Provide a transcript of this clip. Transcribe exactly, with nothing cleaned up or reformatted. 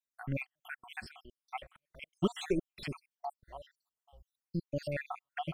I mean, we can